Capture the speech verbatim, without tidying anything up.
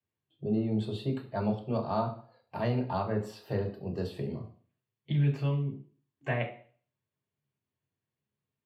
Men jeg så sikker, er macht nur ein Arbeitsfeld und das Firma. Ich würde sagen, dein